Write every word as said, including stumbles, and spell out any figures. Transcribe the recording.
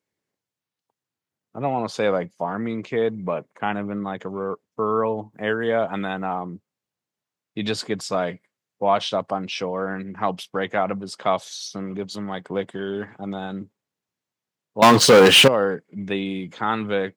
I don't want to say like farming kid, but kind of in like a r- rural area, and then um he just gets like washed up on shore and helps break out of his cuffs and gives him like liquor, and then long story short, the convict